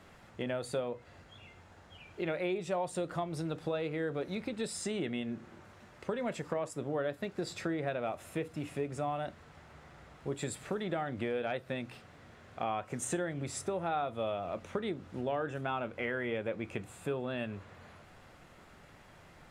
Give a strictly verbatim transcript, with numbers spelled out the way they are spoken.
You know, so, you know, age also comes into play here, but you could just see, I mean, pretty much across the board, I think this tree had about fifty figs on it, which is pretty darn good, I think, uh, considering we still have a, a pretty large amount of area that we could fill in